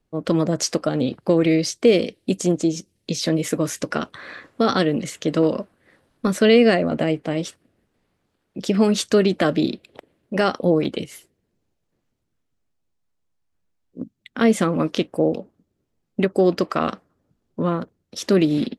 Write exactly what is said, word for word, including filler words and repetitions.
友達とかに合流して一日一緒に過ごすとかはあるんですけど、まあそれ以外は大体ひ基本一人旅が多いです。愛さんは結構旅行とかは一人